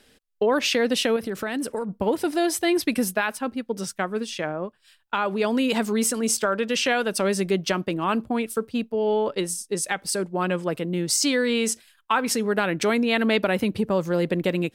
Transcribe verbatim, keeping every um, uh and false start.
or share the show with your friends, or both of those things, because that's how people discover the show. Uh, we only have recently started a show. That's always a good jumping on point for people, is, is episode one of like a new series. Obviously, we're not enjoying the anime, but I think people have really been getting